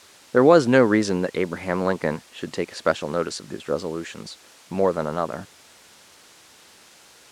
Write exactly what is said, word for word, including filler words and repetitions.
There was no reason that Abraham Lincoln should take special notice of these resolutions, more than another.